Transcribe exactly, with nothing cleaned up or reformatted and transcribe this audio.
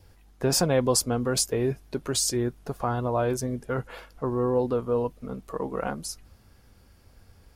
This enables member states to proceed to finalizing their rural development programs.